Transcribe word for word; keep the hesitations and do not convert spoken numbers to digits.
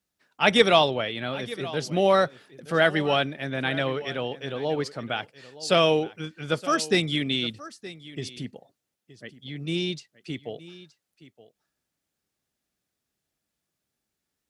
I give it all away, you know, if, if there's away. more if, if for there's everyone, more and then I know it'll it'll always come back. It'll so come the back. first thing you need, the first thing you is need people. Is right? people. You need right? people. You need people.